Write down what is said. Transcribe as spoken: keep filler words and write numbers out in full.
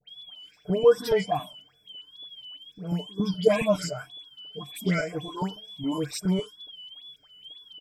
こうしました。続きがありますが、お付き合いのほどよろしく